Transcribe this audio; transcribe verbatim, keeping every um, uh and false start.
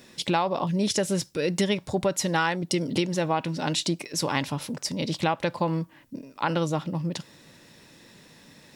Ich glaube auch nicht, dass es direkt proportional mit dem Lebenserwartungsanstieg so einfach funktioniert. Ich glaube, da kommen andere Sachen noch mit.